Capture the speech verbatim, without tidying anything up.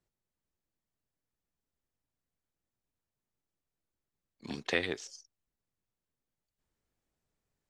ممتاز.